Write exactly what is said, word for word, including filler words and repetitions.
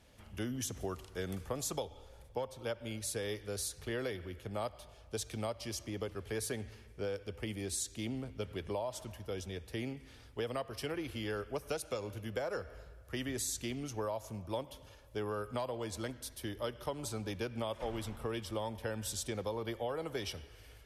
do support in principle. But let me say this clearly, we cannot, this cannot just be about replacing the, the previous scheme that we'd lost in two thousand eighteen. We have an opportunity here with this bill to do better. Previous schemes were often blunt, they were not always linked to outcomes, and they did not always encourage long-term sustainability or innovation.